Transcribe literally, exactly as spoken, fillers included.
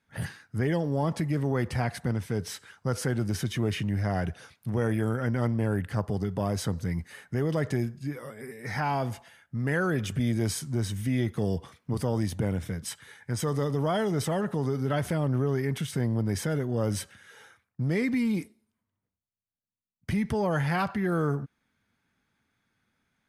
They don't want to give away tax benefits, let's say to the situation you had where you're an unmarried couple that buys something. They would like to have marriage be this, this vehicle with all these benefits. And so the, the writer of this article that, that I found really interesting when they said it was maybe people are happier